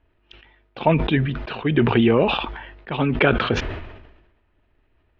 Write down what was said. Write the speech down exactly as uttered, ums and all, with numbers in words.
trente-huit rue de Briord, quarante-quatre